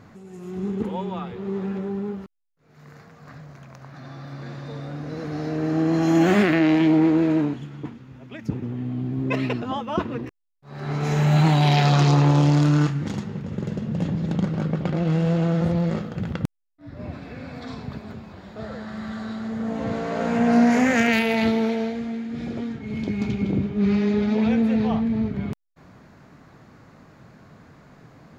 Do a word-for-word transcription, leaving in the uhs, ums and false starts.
Давай. На плицу? Ну, нахуй.